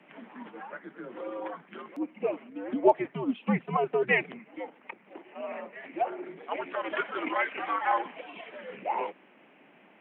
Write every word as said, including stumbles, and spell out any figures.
You walking through the streets, somebody start dancing. I want y'all to listen to the right now.